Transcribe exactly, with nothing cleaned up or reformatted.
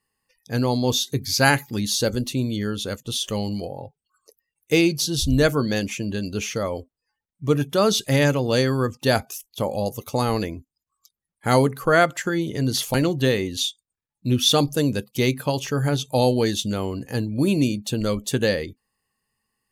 And almost exactly seventeen years after Stonewall. AIDS is never mentioned in the show, but it does add a layer of depth to all the clowning. Howard Crabtree, in his final days, knew something that gay culture has always known and we need to know today.